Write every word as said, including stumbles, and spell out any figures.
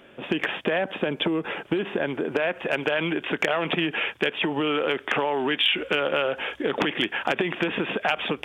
six steps and to this and that, and then it's a guarantee that you will uh, grow rich uh, uh, quickly. I think this is absolute